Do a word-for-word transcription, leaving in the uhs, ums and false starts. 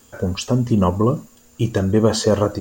Constantinoble i també va ser ratificat.